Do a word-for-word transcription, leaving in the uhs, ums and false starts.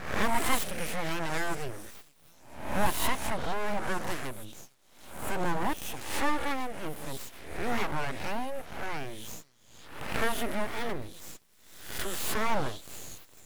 I want us to design our views. You are such a glory of the heavens. From the lips of children and infants, you have ordained praise because of your enemies, to silence